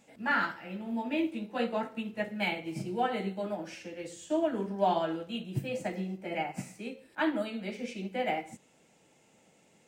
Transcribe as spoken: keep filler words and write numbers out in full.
ma in un momento in cui ai corpi intermedi si vuole riconoscere solo un ruolo di difesa di interessi, a noi invece ci interessa